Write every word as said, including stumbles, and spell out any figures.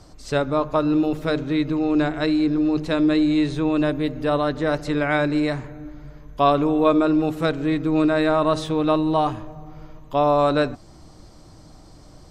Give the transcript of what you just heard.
سبق المفردون أي المتميزون بالدرجات العالية. قالوا: وما المفردون يا رسول الله؟ قال: